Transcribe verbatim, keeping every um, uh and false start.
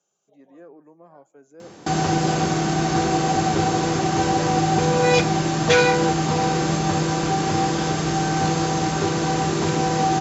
گیری علوم حافظه